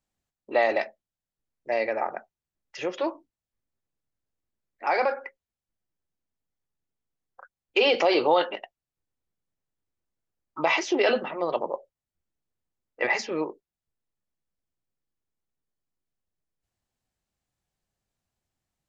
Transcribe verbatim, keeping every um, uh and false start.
لا لا لا يا جدع لا. انت شفته؟ عجبك؟ ايه طيب هو. بحسه بيقلد محمد رمضان. يعني بحسه بي...